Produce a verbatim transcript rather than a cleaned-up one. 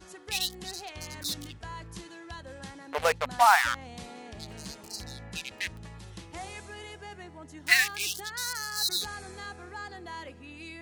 Like the fire. Hey, pretty baby, won't you hold me tight? We're running out, we're running out of here.